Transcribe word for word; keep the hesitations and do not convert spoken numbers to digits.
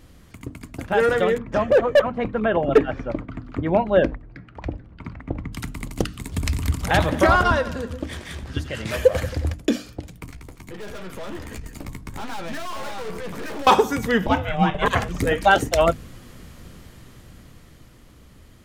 Pesta, don't, I mean? don't, don't, don't take the middle one, Pesta. You won't live. I have a problem. God! Just kidding, no problem. You guys having fun? I'm having no, fun. No, it's been a while since we've played. Pesta.